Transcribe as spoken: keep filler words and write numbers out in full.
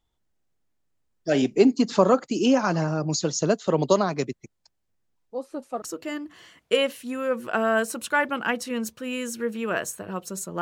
طيب انت اتفرجتي ايه على مسلسلات في رمضان عجبتك؟ بص اتفرج. So can if you've uh, subscribed on iTunes, please review us. That helps us a lot.